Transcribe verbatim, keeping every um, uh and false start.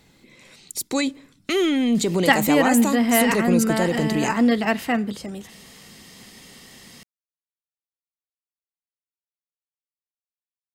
Spui, mmm, ce bună e cafeaua asta, sunt recunoscătoare pentru ea. عن العرفان بالجميل.